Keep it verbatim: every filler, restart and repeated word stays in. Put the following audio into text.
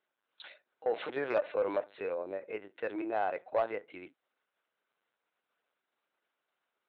offrire la formazione e determinare quali attività